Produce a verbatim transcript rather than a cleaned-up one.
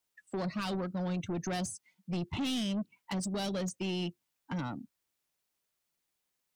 for how we're going to address the pain as well as the um,